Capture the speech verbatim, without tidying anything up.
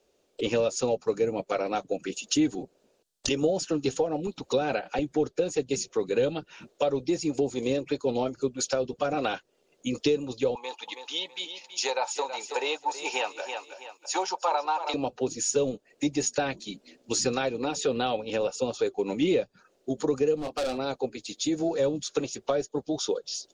em relação ao programa Paraná Competitivo, demonstram de forma muito clara a importância desse programa para o desenvolvimento econômico do Estado do Paraná, em termos de aumento de P I B, geração de empregos e renda. Se hoje o Paraná tem uma posição de destaque no cenário nacional em relação à sua economia, o programa Paraná Competitivo é um dos principais propulsores.